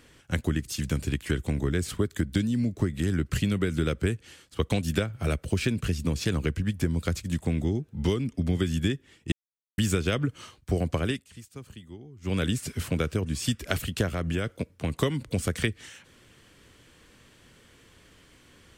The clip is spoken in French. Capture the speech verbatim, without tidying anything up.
Un collectif d'intellectuels congolais souhaite que Denis Mukwege, le prix Nobel de la paix, soit candidat à la prochaine présidentielle en République démocratique du Congo. Bonne ou mauvaise idée et envisageable? Pour en parler, Christophe Rigaud, journaliste, fondateur du site africarabia point com consacré